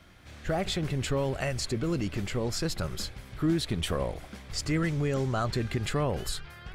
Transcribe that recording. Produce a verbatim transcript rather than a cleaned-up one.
traction control and stability control systems, cruise control, steering wheel mounted controls,